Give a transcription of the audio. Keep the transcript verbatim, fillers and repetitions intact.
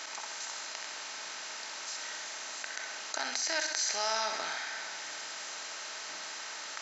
концерт славы